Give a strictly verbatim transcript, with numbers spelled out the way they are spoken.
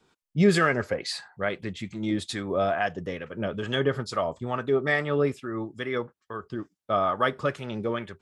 user interface, right, that you can use to uh, add the data. But no, there's no difference at all. If you want to do it manually through video or through uh, right clicking and going to